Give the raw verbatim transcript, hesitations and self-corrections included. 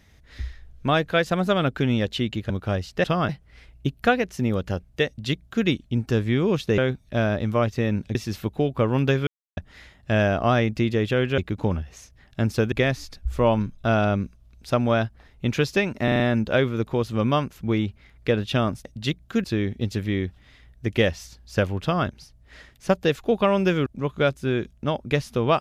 毎回様々な国や地域を迎えして、いっかげつにわたってじっくりインタビューをしている、uh, invite in, this is Fukuoka Rendezvous、uh, I, ディージェー Jojo 行くコーナーです。And so the guest from um, somewhere interesting, and over the course of a month we get a chance じっくり to interview the guest several times. さて、福岡ロンデブーろくがつのゲストは